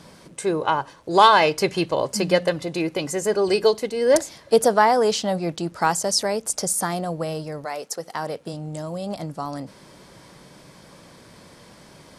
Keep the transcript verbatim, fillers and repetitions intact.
to uh, lie to people to get them to do things. Is it illegal to do this? It's a violation of your due process rights to sign away your rights without it being knowing and voluntary.